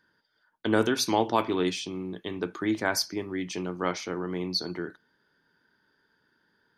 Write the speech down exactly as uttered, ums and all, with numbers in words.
Another small population in the pre-Caspian region of Russia remains under control.